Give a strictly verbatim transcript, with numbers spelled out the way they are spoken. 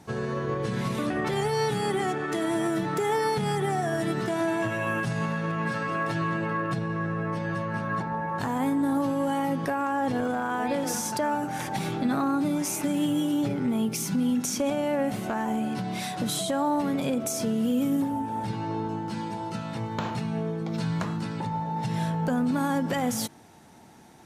I know I got a lot of stuff, and honestly it makes me terrified of showing it to you. But my best